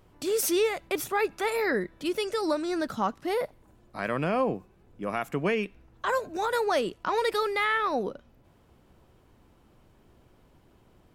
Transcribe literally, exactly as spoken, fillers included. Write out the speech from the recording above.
Do you see it? It's right there. Do you think they'll let me in the cockpit? I don't know. You'll have to wait. I don't want to wait. I want to go now.